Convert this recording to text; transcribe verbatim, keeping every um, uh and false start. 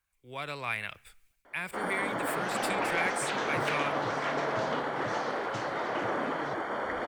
What a lineup. After hearing the first two tracks, I thought,